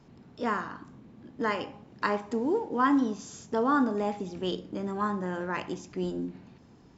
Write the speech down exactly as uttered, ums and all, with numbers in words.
ya like I have two one is the one on the left is red then the one on the right is green